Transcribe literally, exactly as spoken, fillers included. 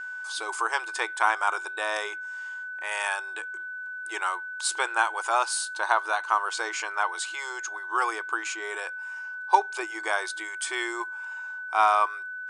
So for him to take time out of the day and, you know, spend that with us to have that conversation, that was huge. We really appreciate it. Hope that you guys do too. Um,